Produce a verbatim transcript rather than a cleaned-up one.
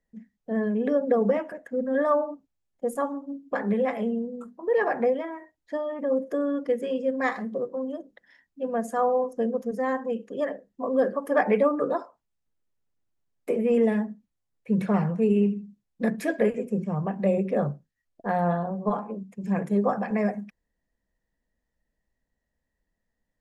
uh, lương đầu bếp các thứ nó lâu. Thế xong bạn đấy lại không biết là bạn đấy là chơi đầu tư cái gì trên mạng tôi không biết, nhưng mà sau tới một thời gian thì tự nhiên lại mọi người không thấy bạn đấy đâu nữa. Tại vì là thỉnh thoảng thì đợt trước đấy thì thỉnh thoảng bạn đấy kiểu à, gọi thỉnh thoảng thấy gọi bạn này bạn